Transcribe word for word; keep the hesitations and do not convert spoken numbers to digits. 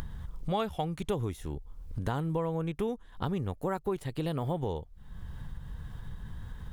মই শংকিত হৈছোঁ। দান-বৰঙনিটো আমি নকৰাকৈ থাকিলে নহ'ব।